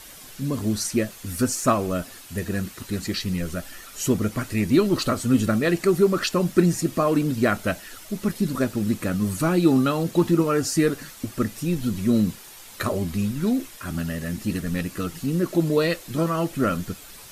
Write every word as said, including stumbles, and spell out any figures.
Uma Rússia vassala da grande potência chinesa. Sobre a pátria dele, nos Estados Unidos da América, ele vê uma questão principal e imediata. O Partido Republicano vai ou não continuar a ser o partido de um caudilho, à maneira antiga da América Latina, como é Donald Trump?